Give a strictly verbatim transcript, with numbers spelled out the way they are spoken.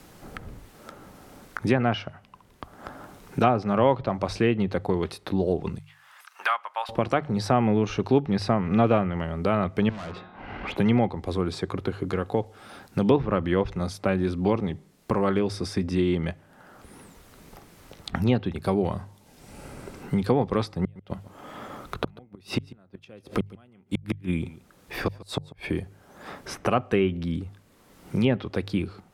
Где наша? Да, Знарок там последний такой вот титулованный. Да, попал в Спартак, не самый лучший клуб, не сам на данный момент, да, надо понимать, что не мог он позволить себе крутых игроков. Но был Воробьев на стадии сборной, провалился с идеями. Нету никого. Никого просто нету. Кто мог бы сильно отвечать с пониманием игры, философии, стратегии. Нету таких.